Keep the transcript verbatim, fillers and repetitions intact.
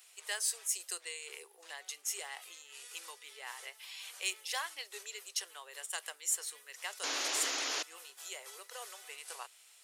sul sito di un'agenzia immobiliare, e già nel duemiladiciannove era stata messa sul mercato a diciassette milioni di euro, però non viene trovata.